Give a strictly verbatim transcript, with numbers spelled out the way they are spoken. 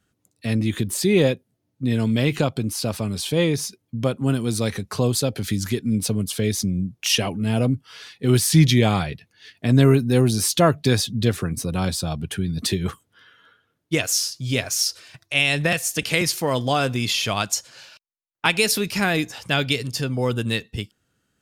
and you could see it, you know, makeup and stuff on his face. But when it was like a close up, if he's getting in someone's face and shouting at him, it was C G I'd. And there was, there was a stark dis- difference that I saw between the two. Yes. Yes. And that's the case for a lot of these shots. I guess we kind of now get into more of the nitpick